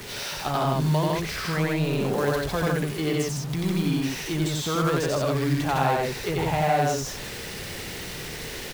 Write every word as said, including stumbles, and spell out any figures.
uh, monk training, or as part of its duty in service of a Wutai, it has